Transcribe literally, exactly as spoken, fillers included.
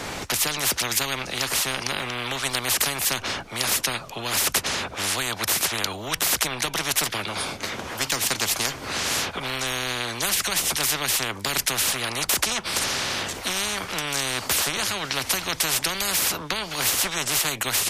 Specjalnie sprawdzałem, jak się n- mówi na mieszkańca miasta Łask w województwie łódzkim. Dobry wieczór panu. Witam serdecznie. Nasz gość nazywa się Bartosz Janicki i przyjechał dlatego też do nas, bo właściwie dzisiaj gości